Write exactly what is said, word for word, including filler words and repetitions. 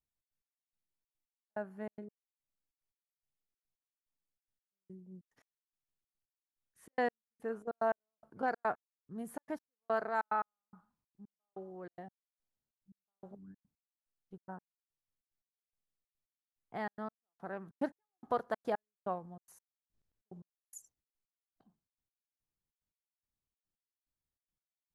Davvero. Sì, tesoro. Guarda, mi sa che ci vorrà un baule. Un baule di pa- Eh, non so, faremo... Perché non porta chiavi Thomas? Thomas.